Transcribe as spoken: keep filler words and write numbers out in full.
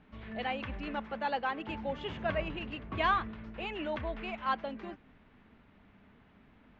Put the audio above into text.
NIA की team अब पता लगाने की कोशिश कर रही है कि क्या इन लोगों के आतंकियों